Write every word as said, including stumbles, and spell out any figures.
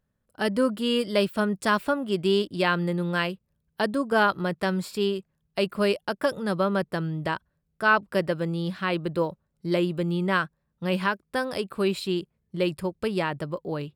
ꯑꯗꯨꯒꯤ ꯂꯩꯐꯝ ꯆꯥꯐꯝꯒꯤꯗꯤ ꯌꯥꯝꯅ ꯅꯨꯡꯉꯥꯏ, ꯑꯗꯨꯒ ꯃꯇꯝꯁꯤ ꯑꯩꯈꯣꯏ ꯑꯀꯛꯅꯕ ꯃꯇꯝꯗ ꯀꯥꯞꯀꯗꯕꯅꯤ ꯍꯥꯏꯕꯗꯣ ꯂꯩꯕꯅꯤꯅ ꯉꯥꯏꯍꯥꯛꯇꯪ ꯑꯩꯈꯣꯏꯁꯤ ꯂꯩꯊꯣꯛꯄ ꯌꯥꯗꯕ ꯑꯣꯏ꯫